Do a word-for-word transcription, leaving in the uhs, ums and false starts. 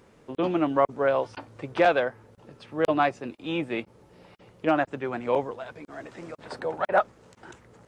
aluminum rub rails together, it's real nice and easy. You don't have to do any overlapping or anything. You'll just go right up